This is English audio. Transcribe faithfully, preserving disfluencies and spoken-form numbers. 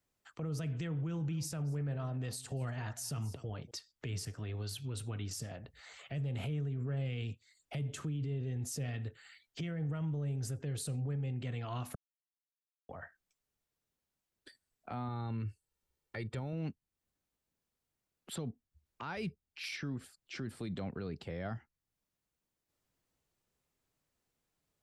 But it was like, there will be some women on this tour at some point, basically, was, was what he said. And then Haley Ray had tweeted and said, hearing rumblings that there's some women getting offered. Um, I don't. So I truth, truthfully don't really care.